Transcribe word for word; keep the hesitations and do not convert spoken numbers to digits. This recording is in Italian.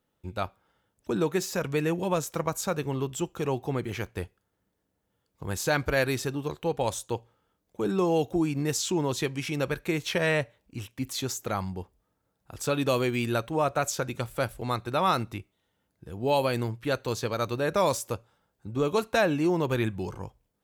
quello che serve le uova strapazzate con lo zucchero come piace a te. Come sempre eri seduto al tuo posto, quello cui nessuno si avvicina perché c'è il tizio strambo. Al solito avevi la tua tazza di caffè fumante davanti, le uova in un piatto separato dai toast, due coltelli, uno per il burro.